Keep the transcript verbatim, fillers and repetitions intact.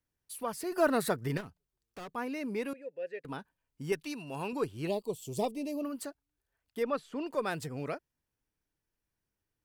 श्वासै गर्न सक्दिनँ। तपाईँले मेरो यो बजेटमा यति महँगो हिराको सुझाउ दिँदै हुनुहुन्छ? के म सुनको मान्छे हुँ र?